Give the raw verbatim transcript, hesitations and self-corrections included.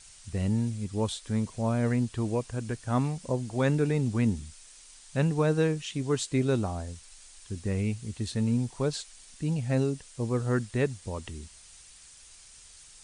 Then it was to inquire into what had become of Gwendoline Wynn, and whether she were still alive. Today it is an inquest being held over her dead body.